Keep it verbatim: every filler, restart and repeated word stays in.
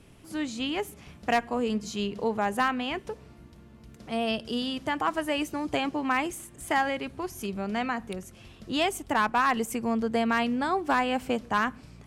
Todos os dias para corrigir o vazamento é, e tentar fazer isso num tempo mais célere possível, né, Matheus? E esse trabalho, segundo o DEMAI, não vai afetar